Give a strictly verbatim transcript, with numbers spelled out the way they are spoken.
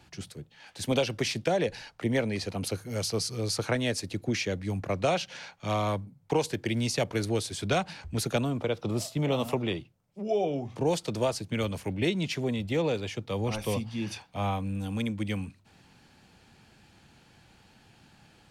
чувствовать. То есть мы даже посчитали, примерно, если там сохраняется текущий объем продаж, просто перенеся производство сюда, мы сэкономим порядка двадцать миллионов рублей. Воу. Просто двадцать миллионов рублей, ничего не делая, за счет того, Офигеть. что мы не будем...